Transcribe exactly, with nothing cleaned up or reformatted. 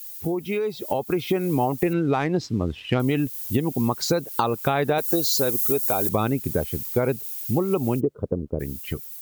فوجی ٲسۍ آپریشن ماؤنٹین لائنس منٛز شٲمِل ییٚمیُک مقصد القاعدہ تہٕ سٲبقہٕ طالبانٕکۍ دہشت گرد مُلہٕ موٚنٛڈۍ ختم کرٕنۍ چھِ۔